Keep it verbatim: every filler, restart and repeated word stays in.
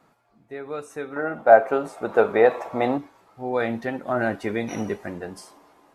There were several battles with the Viet Minh who were intent on achieving independence.